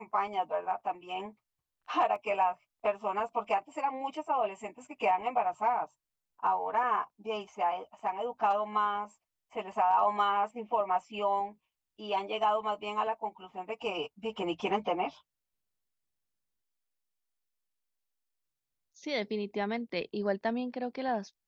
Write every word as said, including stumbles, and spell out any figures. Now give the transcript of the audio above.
campañas, ¿verdad? También para que las personas, porque antes eran muchas adolescentes que quedan embarazadas. Ahora bien, se, ha, se han educado más, se les ha dado más información y han llegado más bien a la conclusión de que, de que ni quieren tener. Sí, definitivamente. Igual también creo que las